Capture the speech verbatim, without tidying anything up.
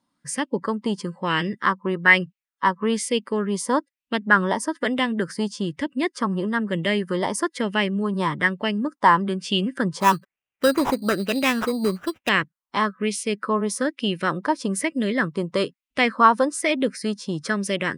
Sát của công ty chứng khoán Agribank, Agriseco Research, mặt bằng lãi suất vẫn đang được duy trì thấp nhất trong những năm gần đây với lãi suất cho vay mua nhà đang quanh mức tám đến chín phần trăm. Với cuộc dịch bệnh vẫn đang diễn biến phức tạp, Agriseco Research kỳ vọng các chính sách nới lỏng tiền tệ, tài khóa vẫn sẽ được duy trì trong giai đoạn